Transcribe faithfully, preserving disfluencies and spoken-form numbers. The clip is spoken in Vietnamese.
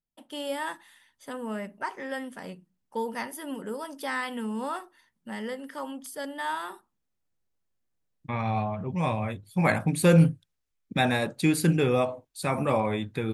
cái kia á, xong rồi bắt Linh phải cố gắng sinh một đứa con trai nữa mà Linh không sinh á. Ờ, đúng rồi, không phải là không sinh mà là chưa sinh được. Xong rồi từ